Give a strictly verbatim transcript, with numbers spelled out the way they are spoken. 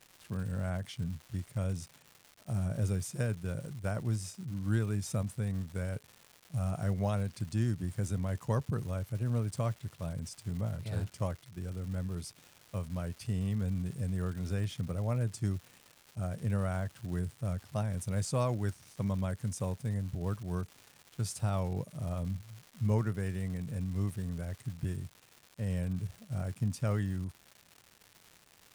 for interaction because, uh, as I said, uh, that was really something that uh, I wanted to do because in my corporate life, I didn't really talk to clients too much. Yeah. I talked to the other members of my team and the, and the organization, but I wanted to uh, interact with uh, clients. And I saw with some of my consulting and board work just how um, motivating and, and moving that could be. And uh, I can tell you,